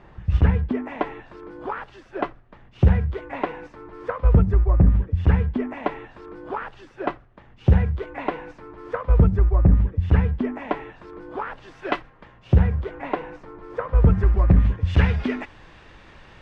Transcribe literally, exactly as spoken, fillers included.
Shake your ass. Watch yourself. Shake your ass. Show me what you're working with. Shake your ass. Watch yourself. Shake your ass. Show me what you're working with. Shake your ass. Watch yourself. Shake your ass. Show me what you're working with. Shake your ass.